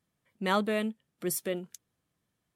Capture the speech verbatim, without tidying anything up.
Melbourne, Brisbane